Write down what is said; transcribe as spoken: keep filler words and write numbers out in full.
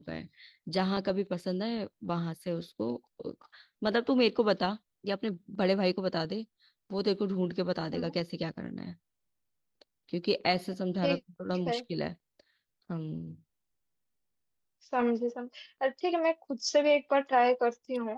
होता है, जहां कभी पसंद आए वहां से उसको, मतलब तू मेरे को बता या अपने बड़े भाई को बता दे, वो तेरे को ढूंढ के बता देगा कैसे क्या करना है, क्योंकि ऐसे समझाना ठीक थोड़ा है। मुश्किल है। हम समझे समझे। अरे ठीक है, मैं खुद से भी एक बार ट्राई करती हूँ।